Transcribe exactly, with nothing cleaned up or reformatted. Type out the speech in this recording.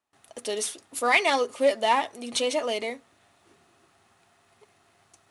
So just for right now, quit that. You can change that later.